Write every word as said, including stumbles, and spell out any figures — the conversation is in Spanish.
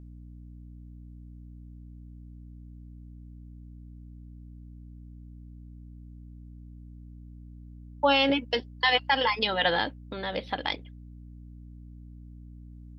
Bueno, y pues una vez al año, ¿verdad? Una vez al año.